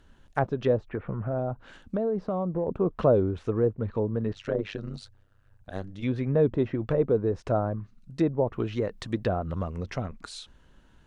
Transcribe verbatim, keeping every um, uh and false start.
At a gesture from her, Melisande brought to a close the rhythmical ministrations, and, using no tissue paper this time, did what was yet to be done among the trunks.